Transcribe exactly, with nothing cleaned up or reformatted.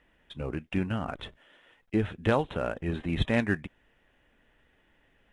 It's noted do not. If delta is the standard